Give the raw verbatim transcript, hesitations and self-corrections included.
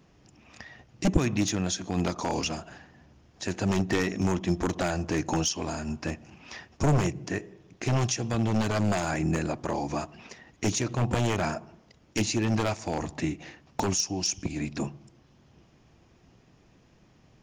E poi dice una seconda cosa, certamente molto importante e consolante. Promette che non ci abbandonerà mai nella prova e ci accompagnerà e ci renderà forti col suo spirito.